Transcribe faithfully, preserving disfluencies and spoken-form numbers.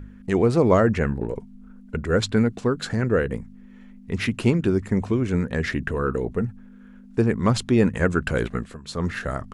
It was a large envelope, addressed in a clerk's handwriting, and she came to the conclusion, as she tore it open, that it must be an advertisement from some shop.